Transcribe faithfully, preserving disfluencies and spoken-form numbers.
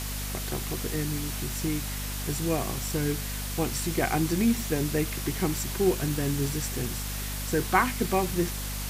back up, pop it in, and you can see as well. So once you get underneath them, they could become support and then resistance. So back above this